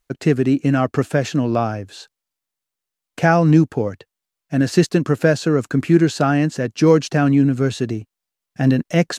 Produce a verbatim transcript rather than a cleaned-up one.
activity in our professional lives. Cal Newport, an assistant professor of computer science at Georgetown University and an ex